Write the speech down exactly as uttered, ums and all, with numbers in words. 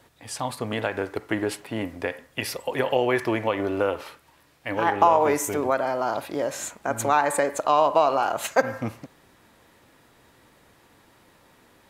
It sounds to me like the, the previous theme, that is, you're always doing what you love. And what I you love always do what I love, yes. That's mm-hmm. why I say it's all about love.